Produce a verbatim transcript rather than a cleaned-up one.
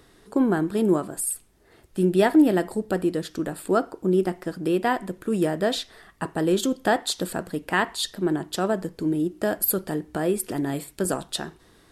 con membri nuovas. D'inviern è la gruppa di da studa fuoc unida cardeda de pluiadas a palegiu touch de fabricats che manacciova de tumeita sotto il pais la naiv pesoccia.